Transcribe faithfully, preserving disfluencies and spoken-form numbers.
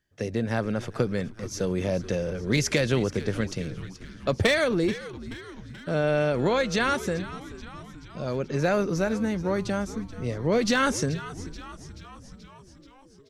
They didn't have enough equipment, and so we had to reschedule with a different team. Apparently, uh, Roy Johnson, uh, what is that? Was that his name? Roy Johnson? Yeah, Roy Johnson